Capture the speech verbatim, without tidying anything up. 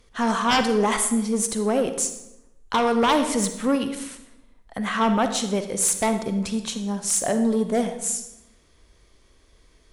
How hard a lesson it is to wait. Our life is brief, and how much of it is spent in teaching us only this.